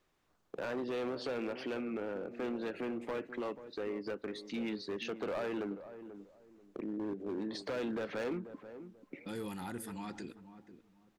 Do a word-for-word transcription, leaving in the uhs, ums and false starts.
يعني زي مثلا افلام فيلم زي فيلم فايت كلاب، زي ذا برستيج، زي شاتر ايلاند، ال- الستايل ده فاهم. ايوه انا عارف انواع